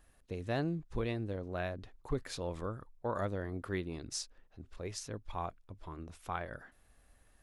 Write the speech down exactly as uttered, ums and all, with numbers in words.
They then put in their lead, quicksilver, or other ingredients, and place their pot upon the fire.